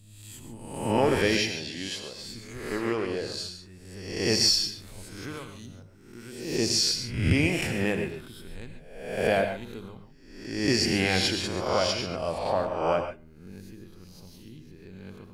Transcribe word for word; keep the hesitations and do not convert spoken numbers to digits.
Motivation is useless. It really is. It's, it's being committed. That is the answer to the question of hard what.